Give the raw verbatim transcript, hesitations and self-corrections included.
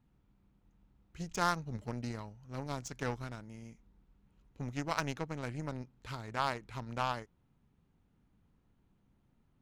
พี่จ้างผมคนเดียวแล้วงานสเกลขนาดนี้ผมคิดว่าอันนี้ก็เป็นอะไรที่มันถ่ายได้ทำได้